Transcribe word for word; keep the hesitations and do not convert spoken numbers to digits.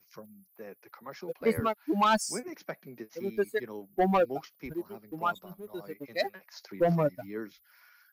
from the, the commercial players, we're expecting to see, you know, most people having broadband now in the next three to five years.